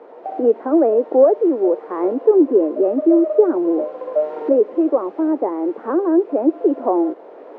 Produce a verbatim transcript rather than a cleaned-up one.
已成为国际舞坛重点研究项目，为推广发展螳螂拳系统